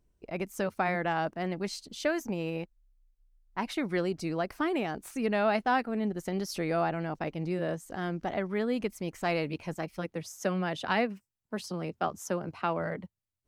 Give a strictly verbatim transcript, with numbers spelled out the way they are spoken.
I get so fired up, and which shows me I actually really do like finance. You know, I thought going into this industry, oh, I don't know if I can do this. Um, but it really gets me excited because I feel like there's so much. I've personally felt so empowered